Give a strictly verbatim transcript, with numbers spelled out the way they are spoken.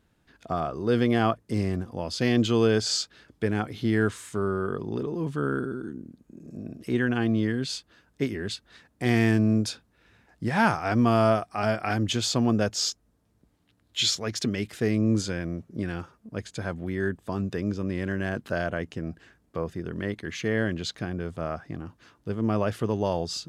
Uh, living out in Los Angeles, been out here for a little over eight or nine years, eight years. And yeah, I'm, uh, I, I'm just someone that's just likes to make things and, you know, likes to have weird, fun things on the internet that I can both either make or share and just kind of, uh, you know, living my life for the lulz.